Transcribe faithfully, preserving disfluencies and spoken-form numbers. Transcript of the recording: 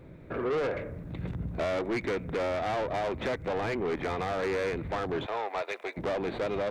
Uh, we could, uh, I'll, I'll check the language on R E A and Farmers Home. I think we can probably set it up